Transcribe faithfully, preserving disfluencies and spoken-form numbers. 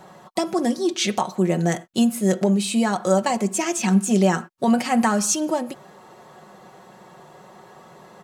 但不能一直保护人们，因此我们需要额外的加强剂量。我们看到新冠病